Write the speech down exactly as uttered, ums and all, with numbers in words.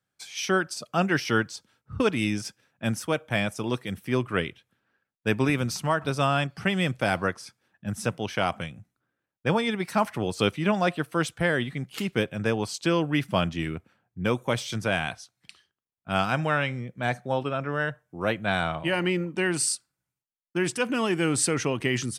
shirts, undershirts, hoodies, and sweatpants that look and feel great. They believe in smart design, premium fabrics, and simple shopping. They want you to be comfortable, so if you don't like your first pair, you can keep it, and they will still refund you. No questions asked. Uh, I'm wearing Mack Weldon underwear right now. Yeah, I mean, there's there's definitely those social occasions.